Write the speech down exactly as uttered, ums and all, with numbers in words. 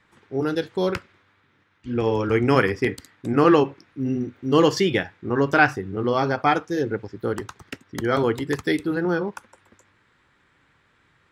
un underscore, lo, lo ignore, es decir, no lo, no lo siga, no lo trace, no lo haga parte del repositorio. Si yo hago git status de nuevo,